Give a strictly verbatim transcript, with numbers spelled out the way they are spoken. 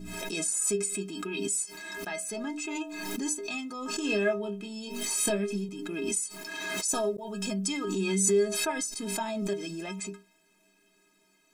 is sixty degrees. By symmetry, this angle here would be thirty degrees. So what we can do is uh, first to find the electric